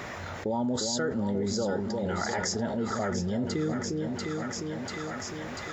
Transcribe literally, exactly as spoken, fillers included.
will almost certainly result in our accidentally carving into